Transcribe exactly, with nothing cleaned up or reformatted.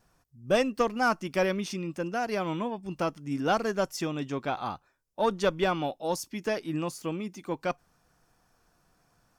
Bentornati cari amici nintendari a una nuova puntata di La Redazione Gioca A. Oggi abbiamo ospite il nostro mitico cap...